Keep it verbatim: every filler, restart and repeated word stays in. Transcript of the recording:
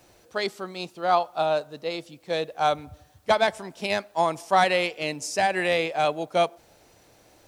Pray for me throughout uh, the day if you could. Um, got back from camp on Friday and Saturday. Uh, woke up